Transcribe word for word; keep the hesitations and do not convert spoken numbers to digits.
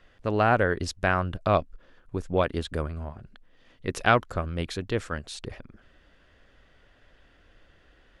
The latter is bound up with what is going on. Its outcome makes a difference to him.